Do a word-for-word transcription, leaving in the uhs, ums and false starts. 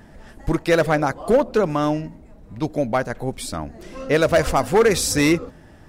porque ela vai na contramão do combate à corrupção. Ela vai favorecer